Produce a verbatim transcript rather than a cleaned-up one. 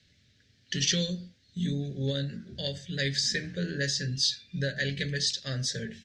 To show you one of life's simple lessons, the alchemist answered.